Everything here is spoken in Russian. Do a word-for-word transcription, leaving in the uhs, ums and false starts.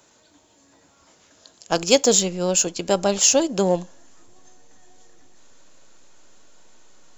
а где ты живешь у тебя большой дом